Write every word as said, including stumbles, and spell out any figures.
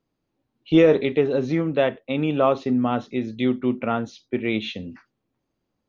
Here it is assumed that any loss in mass is due to transpiration.